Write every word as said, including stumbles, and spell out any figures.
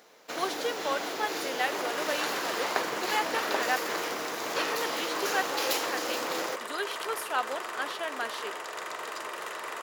পশ্চিম বর্ধমান জেলার জলবায়ু ভালো, খুব একটা খারাপ নয়। এখানে বৃষ্টিপাত হয়ে থাকে জ্যৈষ্ঠ শ্রাবণ আষাঢ় মাসে।